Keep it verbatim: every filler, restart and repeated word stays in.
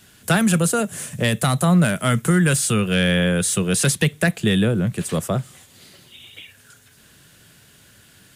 Time, j'aimerais ça euh, t'entendre un peu là, sur, euh, sur ce spectacle-là là, que tu vas faire.